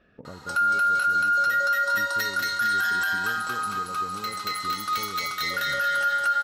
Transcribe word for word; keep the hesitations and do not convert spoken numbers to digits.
al Partido Socialista y fue elegido presidente de la Comunidad Socialista de Barcelona.